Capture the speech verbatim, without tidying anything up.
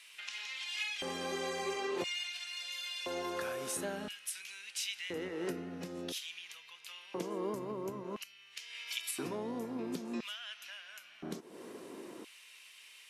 改札口で君のことをいつも